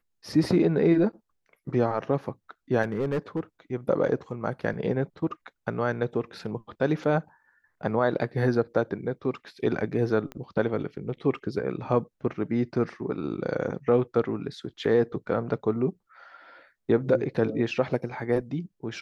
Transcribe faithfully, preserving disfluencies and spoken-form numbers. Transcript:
سي سي ان اي ده بيعرفك يعني ايه نتورك، يبدأ بقى يدخل معاك يعني ايه نتورك، انواع النتوركس المختلفة، انواع الاجهزة بتاعت النتوركس، ايه الاجهزة المختلفة اللي في النتورك زي الهاب والريبيتر والراوتر والسويتشات والكلام ده كله. يبدأ يكل- يشرح لك الحاجات دي،